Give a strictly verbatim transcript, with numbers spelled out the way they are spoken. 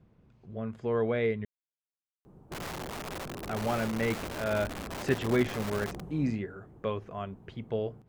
one floor away, and you're... I want to make a situation where it's easier, both on people